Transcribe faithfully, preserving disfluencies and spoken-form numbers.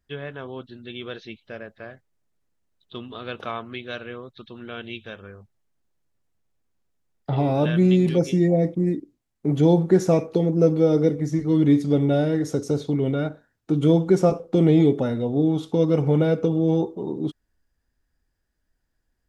जो है ना वो जिंदगी भर सीखता रहता है। तुम अगर काम भी कर रहे हो तो तुम लर्न ही कर रहे हो। तो हाँ, अभी लर्निंग जो बस कि ये है कि जॉब के साथ तो मतलब अगर किसी को भी रिच बनना है, सक्सेसफुल होना है, तो जॉब के साथ तो नहीं हो पाएगा वो। उसको अगर होना है तो वो